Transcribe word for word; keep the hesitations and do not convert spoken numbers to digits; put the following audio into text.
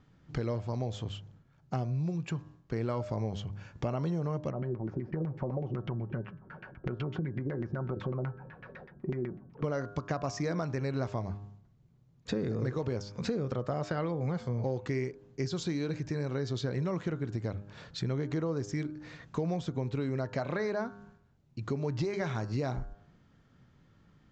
pelados famosos, a muchos pelados famosos. Panameño no es panameño, porque se hicieron famosos estos muchachos, pero eso significa que sean personas eh, con la capacidad de mantener la fama. Sí, ¿me o, copias? Sí, o tratar de hacer algo con eso. O que esos seguidores que tienen redes sociales, y no los quiero criticar, sino que quiero decir cómo se construye una carrera y cómo llegas allá